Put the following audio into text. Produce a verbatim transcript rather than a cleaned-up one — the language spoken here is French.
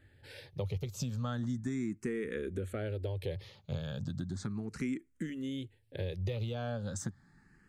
Donc, effectivement, l'idée était de faire donc euh, de, de, de se montrer unis euh, derrière cette